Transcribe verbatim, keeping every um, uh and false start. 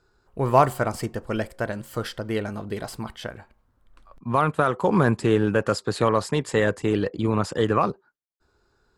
och varför han sitter på läktaren första delen av deras matcher. Varmt välkommen till detta specialavsnitt säger jag till Jonas Eidevall.